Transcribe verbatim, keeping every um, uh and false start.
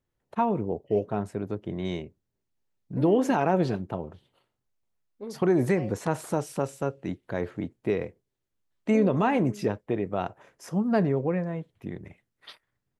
タオルを交換するときに、どうせ洗うじゃん、タオル。うん、それで全部さっさっさっさって一回拭いて、っていうのを毎日やってれば、そんなに汚れないっていうね。